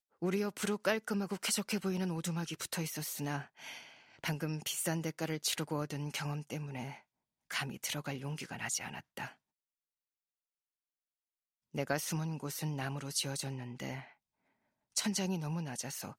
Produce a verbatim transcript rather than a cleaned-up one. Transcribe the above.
우리 옆으로 깔끔하고 쾌적해 보이는 오두막이 붙어 있었으나 방금 비싼 대가를 치르고 얻은 경험 때문에 감히 들어갈 용기가 나지 않았다. 내가 숨은 곳은 나무로 지어졌는데 천장이 너무 낮아서